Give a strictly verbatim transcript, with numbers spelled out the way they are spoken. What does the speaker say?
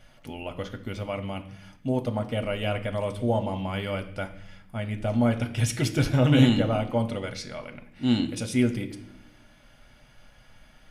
tulla, koska kyllä sä varmaan muutaman kerran jälkeen aloit huomaamaan jo, että ai niin, tämä maitakeskustelu on mm. ehkä vähän kontroversiaalinen. Mm. Ja sä silti